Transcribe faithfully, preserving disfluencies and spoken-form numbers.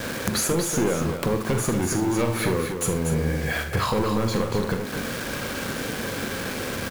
אובססיה, פודקאסט על ביזור גרפיות, בכל עונה של הפודקאסט.